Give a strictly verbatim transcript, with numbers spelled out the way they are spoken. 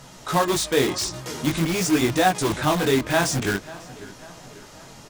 Cargo space. You can easily adapt to accommodate passenger.